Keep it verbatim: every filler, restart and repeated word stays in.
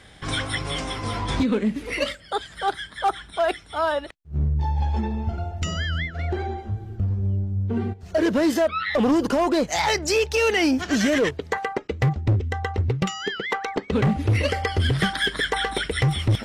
有人 Oh my God. अरे भाई साहब, अमरूद खाओगे? जी क्यों नहीं, ये लो।